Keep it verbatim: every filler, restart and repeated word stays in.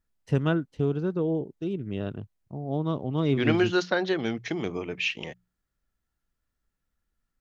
Temel teoride de o değil mi yani? Ama ona ona evrilecek. Günümüzde sence mümkün mü böyle bir şey yani?